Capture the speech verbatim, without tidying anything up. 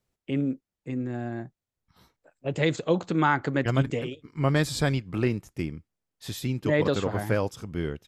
in... in uh, het heeft ook te maken met ja, maar, idee. Maar mensen zijn niet blind, Tim. Ze zien toch nee, wat er op waar. een veld gebeurt.